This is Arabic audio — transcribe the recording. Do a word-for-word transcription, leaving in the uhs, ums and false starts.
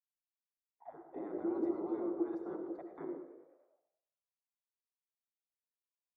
دلوقتي هو هو اسمها